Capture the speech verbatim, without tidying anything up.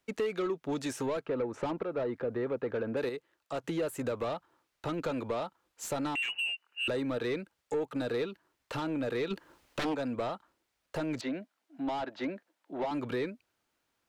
ಮೈತೈಗಳು ಪೂಜಿಸುವ ಕೆಲವು ಸಾಂಪ್ರದಾಯಿಕ ದೇವತೆಗಳೆಂದರೆ ಅತಿಯಾ ಸಿದಬಾ, ಫಂಕಂಗ್ಬಾ, ಸನಾ, ಲೈಮರೇನ್, ಓಕ್ನರೇಲ್, ಥಾಂಗ್ನರೇಲ್, ತಂಗನ್ಬಾ, ಥಂಗ್ಜಿಂಗ್, ಮಾರ್ಜಿಂಗ್, ವಾಂಗ್ಬ್ರೇನ್,